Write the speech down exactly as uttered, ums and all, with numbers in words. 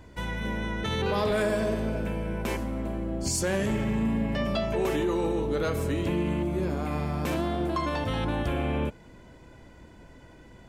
Balé sem coreografia.